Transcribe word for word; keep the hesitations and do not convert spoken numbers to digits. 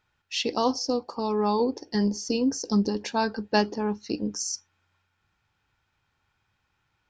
She also co-wrote and sings on the track "Better Things".